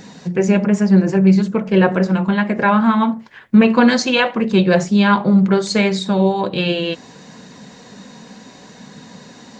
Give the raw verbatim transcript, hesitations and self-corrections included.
especie de prestación de servicios porque la persona con la que trabajaba me conocía porque yo hacía un proceso eh,